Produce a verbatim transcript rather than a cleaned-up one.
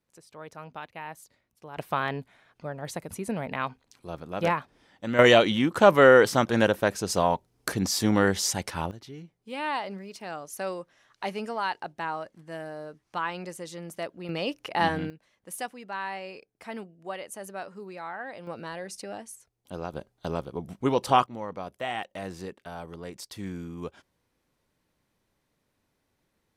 It's a storytelling podcast. It's a lot of fun. We're in our second season right now. Love it, love yeah. it. And Marielle, you cover something that affects us all, consumer psychology? Yeah, in retail. So I think a lot about the buying decisions that we make, um, mm-hmm. the stuff we buy, kind of what it says about who we are and what matters to us. I love it. I love it. We will talk more about that as it uh, relates to